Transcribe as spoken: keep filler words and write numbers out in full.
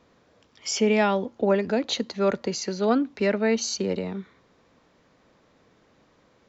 сериал ольга четвертый сезон первая серия